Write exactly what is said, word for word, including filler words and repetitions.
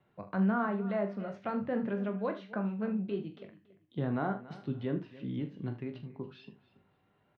Она является у нас фронтенд-разработчиком в Эмбедике. И она студент ФИИТ на третьем курсе.